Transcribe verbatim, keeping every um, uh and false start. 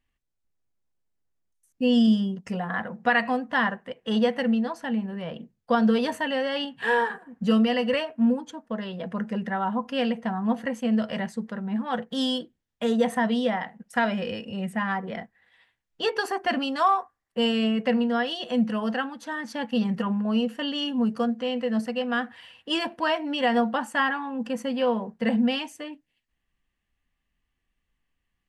Sí, claro. Para contarte, ella terminó saliendo de ahí. Cuando ella salió de ahí, ¡ah! Yo me alegré mucho por ella, porque el trabajo que le estaban ofreciendo era súper mejor y ella sabía, ¿sabes?, en esa área. Y entonces terminó, eh, terminó ahí, entró otra muchacha que ya entró muy feliz, muy contenta, y no sé qué más. Y después, mira, no pasaron, qué sé yo, tres meses.